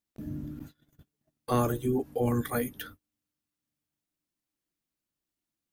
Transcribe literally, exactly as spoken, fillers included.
Are you all right?